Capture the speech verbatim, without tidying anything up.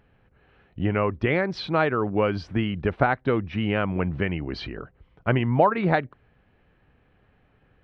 You know, Dan Snyder was the de facto G M when Vinny was here. I mean, Marty had